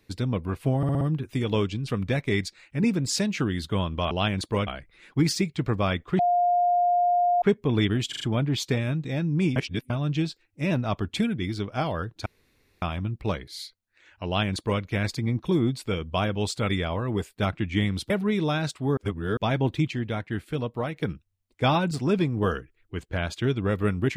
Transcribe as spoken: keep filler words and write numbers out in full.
wisdom of Reformed theologians from decades and even centuries gone by. Alliance Broadway. We seek to provide Christian equip believers to understand and meet the challenges and opportunities of our time and place. Alliance Broadcasting includes the Bible Study Hour with Doctor James, Every Last Word, the Bible teacher Doctor Philip Ryken, God's Living Word with Pastor the Reverend Richard